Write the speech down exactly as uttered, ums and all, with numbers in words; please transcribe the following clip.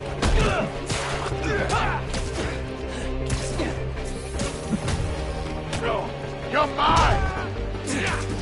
No, you're mine!